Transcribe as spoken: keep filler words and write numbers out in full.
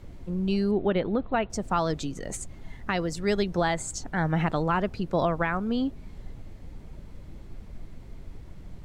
knew what it looked like to follow Jesus. I was really blessed. Um, I had a lot of people around me